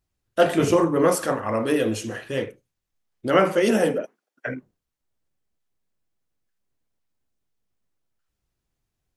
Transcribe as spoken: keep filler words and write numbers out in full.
اكل شرب مسكن عربيه مش محتاج. انما الفقير هيبقى يعني.